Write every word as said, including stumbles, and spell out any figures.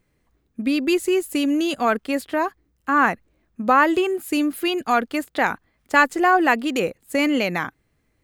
BBC symphony orchestra ᱟᱨ Berlin symphony orchestra ᱪᱟᱪᱞᱟᱣ ᱞᱟᱹᱜᱤᱫ ᱮ ᱥᱮᱱ ᱞᱮᱱᱟ ᱾